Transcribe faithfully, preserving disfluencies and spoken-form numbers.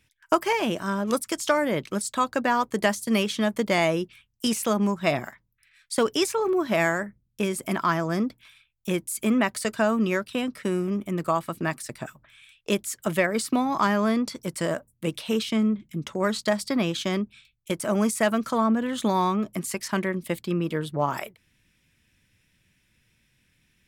Okay, uh, let's get started. Let's talk about the destination of the day, Isla Mujer. So Isla Mujer is an island. It's in Mexico, near Cancun, in the Gulf of Mexico. It's a very small island. It's a vacation and tourist destination. It's only seven kilometers long and six hundred fifty meters wide.